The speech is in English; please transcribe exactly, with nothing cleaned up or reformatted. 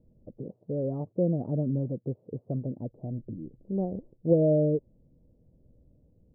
this very often, or I don't know that this is something I can be. Right. Where